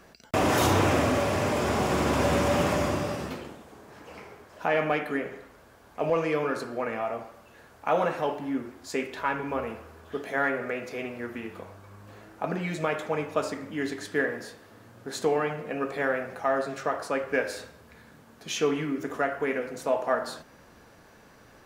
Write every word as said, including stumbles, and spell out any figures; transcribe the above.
Hi, I'm Mike Green. I'm one of the owners of one A Auto. I want to help you save time and money repairing and maintaining your vehicle. I'm going to use my twenty plus years experience restoring and repairing cars and trucks like this to show you the correct way to install parts.